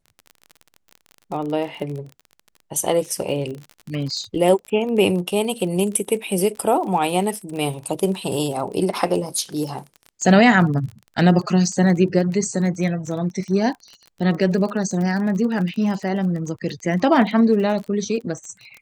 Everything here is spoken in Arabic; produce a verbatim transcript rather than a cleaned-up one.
والله حلو. أسألك سؤال. ماشي. لو كان بإمكانك إن أنت تمحي ذكرى معينة في دماغك، هتمحي إيه؟ أو إيه الحاجة اللي هتشيليها؟ ثانوية عامة. أنا بكره السنة دي بجد، السنة دي أنا اتظلمت فيها. فأنا بجد بكره الثانوية عامة دي وهمحيها فعلا من ذاكرتي. يعني طبعا الحمد لله على كل شيء، بس